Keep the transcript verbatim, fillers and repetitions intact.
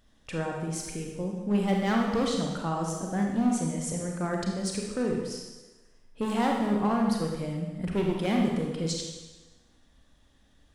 To rob these people, we had now additional cause of uneasiness in regard to Mister Pruse. He had no arms with him, and we began to think his